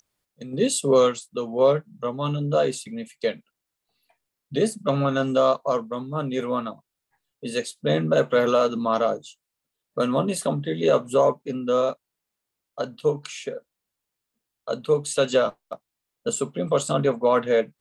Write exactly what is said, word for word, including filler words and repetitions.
In this verse, the word Brahmananda is significant. This Brahmananda or Brahma Nirvana is explained by Prahlad Maharaj. When one is completely absorbed in the Adhoksha, Adhoksaja, the Supreme Personality of Godhead,